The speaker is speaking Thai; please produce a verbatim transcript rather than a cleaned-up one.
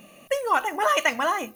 จริงเหรอแต่งเมื่อไหร่แต่งเมื่อไหร่